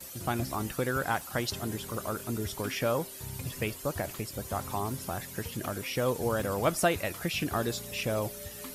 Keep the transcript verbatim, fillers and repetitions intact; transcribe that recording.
You can find us on Twitter at Christ underscore art underscore show, at Facebook at facebook.com slash Christian Artist Show, or at our website at christian artist show